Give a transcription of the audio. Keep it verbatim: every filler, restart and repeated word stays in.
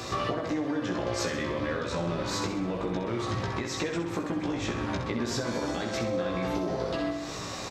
One of the original San Diego, Arizona steam locomotives is scheduled for completion in December nineteen ninety-four.